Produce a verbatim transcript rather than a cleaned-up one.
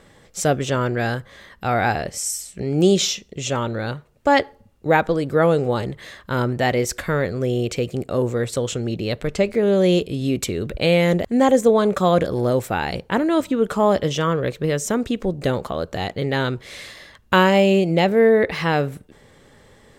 subgenre or a niche genre, but rapidly growing one um, that is currently taking over social media, particularly YouTube. And, and that is the one called lo-fi. I don't know if you would call it a genre because some people don't call it that. And um, I never have